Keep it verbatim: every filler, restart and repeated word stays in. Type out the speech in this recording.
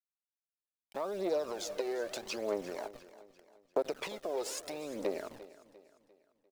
None of the others dared to join them, but the people esteemed them.